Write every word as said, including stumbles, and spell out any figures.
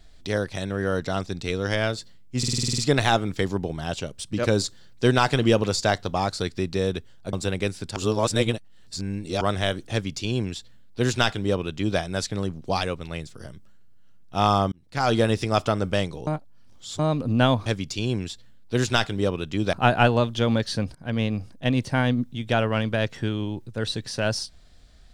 Derrick Henry or Jonathan Taylor has, he's, he's going to have in favorable matchups because yep. they're not going to be able to stack the box like they did against the top run heavy, heavy teams. They're just not going to be able to do that, and that's going to leave wide open lanes for him. Um, Kyle, you got anything left on the Bengals? Um, no. Heavy teams, they're just not going to be able to do that. I, I love Joe Mixon. I mean, anytime you got a running back who their success